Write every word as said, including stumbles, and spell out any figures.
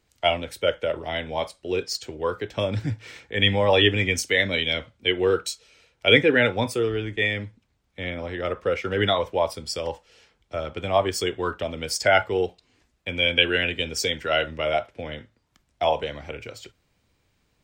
I don't expect that Ryan Watts blitz to work a ton anymore. Like even against Bama, you know, it worked. I think they ran it once earlier in the game and like he got a pressure, maybe not with Watts himself. Uh, but then obviously it worked on the missed tackle. And then they ran again the same drive. And by that point, Alabama had adjusted.